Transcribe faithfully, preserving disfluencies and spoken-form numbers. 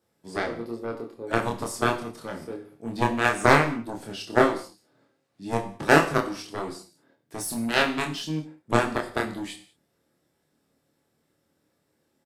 So. Er wird das weitertragen. Er wird das weitertragen. Safe. Und je mehr Samen du verstreust, je breiter du streust, desto mehr Menschen werden doch dann durch